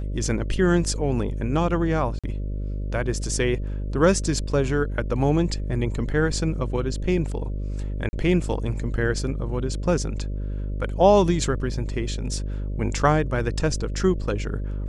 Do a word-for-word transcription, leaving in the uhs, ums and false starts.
is an appearance only and not a reality. That is to say, the rest is pleasure at the moment and in comparison of what is painful, and painful in comparison of what is pleasant. But all these representations, when tried by the test of true pleasure,